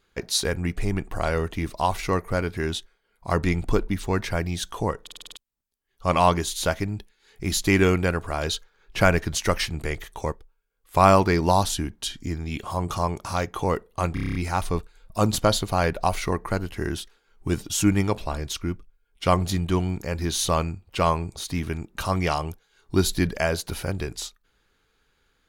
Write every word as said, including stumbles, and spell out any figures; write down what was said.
rights and repayment priority of offshore creditors are being put before Chinese courts. On August second, a state-owned enterprise, China Construction Bank Corporation, filed a lawsuit in the Hong Kong High Court on behalf of unspecified offshore creditors with Suning Appliance Group, Zhang Jindong and his son, Zhang Stephen Kangyang, listed as defendants.